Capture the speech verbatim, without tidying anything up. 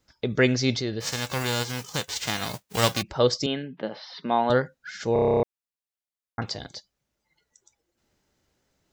it brings you to the Cynical Realism Clips channel, where I'll be posting the smaller, short content.